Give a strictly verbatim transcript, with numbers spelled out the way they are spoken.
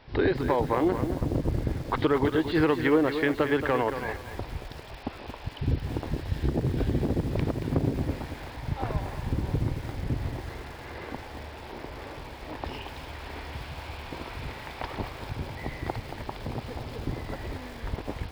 To jest bałwan, którego dzieci zrobiły na święta Wielkanocy.